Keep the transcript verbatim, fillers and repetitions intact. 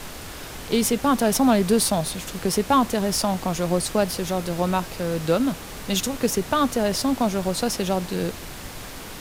Et c'est pas intéressant dans les deux sens. Je trouve que c'est pas intéressant quand je reçois ce genre de remarques d'hommes, mais je trouve que c'est pas intéressant quand je reçois ce genre de